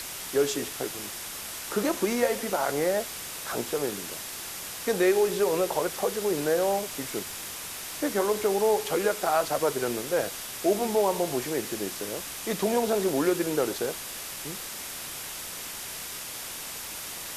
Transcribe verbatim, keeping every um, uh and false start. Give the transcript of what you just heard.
열 시 이십팔 분. 그게 브이아이피 방의 강점입니다. 네 곳이 오늘 거래 터지고 있네요. 기준. 결론적으로 전략 다 잡아드렸는데 오 분봉 한번 보시면 이렇게 돼 있어요. 이 동영상 지금 올려드린다고 그랬어요. 응?